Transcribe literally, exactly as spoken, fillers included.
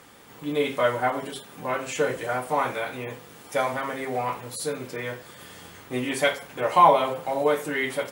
you need, by how we just, what I just showed you, how to find that, and you tell them how many you want, and they'll send them to you. And you just have to, they're hollow all the way through, you just have to